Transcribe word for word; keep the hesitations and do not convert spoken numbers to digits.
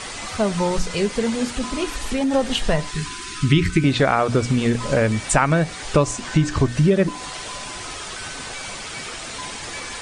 was das Elternhaus betrifft, früher oder später. Wichtig ist ja auch, dass wir ähm, zusammen das diskutieren.